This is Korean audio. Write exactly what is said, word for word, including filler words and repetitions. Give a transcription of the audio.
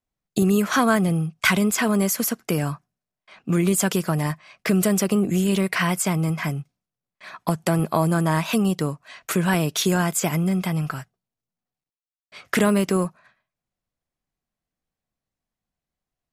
이미 화와는 다른 차원에 소속되어 물리적이거나 금전적인 위해를 가하지 않는 한 어떤 언어나 행위도 불화에 기여하지 않는다는 것. 그럼에도